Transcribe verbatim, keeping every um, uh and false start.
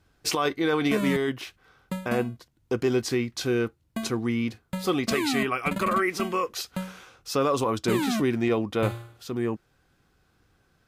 It's like, you know, when you get the urge and ability to to read, suddenly takes you, you're like, I've got to read some books. So that was what I was doing, just reading the old, uh, some of the old